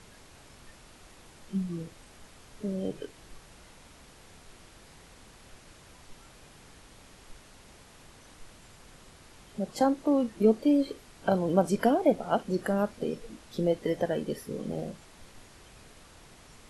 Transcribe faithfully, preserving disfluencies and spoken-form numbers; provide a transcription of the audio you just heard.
うん。えーと、まあ、ちゃんと予定、あの、まあ、時間あれば、時間あって決めてたらいいですよね。